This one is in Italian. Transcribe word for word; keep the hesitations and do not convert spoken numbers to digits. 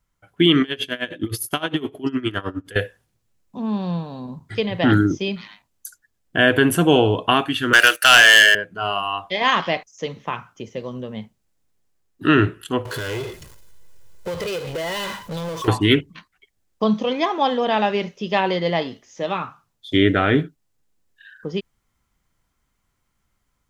Qui invece è lo stadio culminante. Mm, che ne Mm. pensi? Eh, pensavo apice, ma in realtà è da... È Apex, infatti, secondo me. Mm, ok, Potrebbe, eh? Non lo so. così, Controlliamo allora la verticale della X, va? sì, dai. Così